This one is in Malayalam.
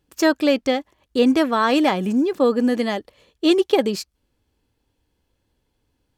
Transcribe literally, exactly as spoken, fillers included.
ചോക്ലേറ്റ് എൻറെ വായിൽ അലിഞ്ഞു പോകുന്നതിനാൽ എനിക്ക് അത് ഇഷ്ട